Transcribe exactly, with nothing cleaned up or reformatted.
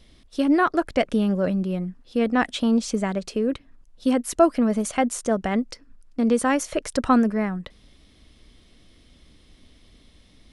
He had not looked at the Anglo-Indian. He had not changed his attitude. He had spoken with his head still bent, and his eyes fixed upon the ground.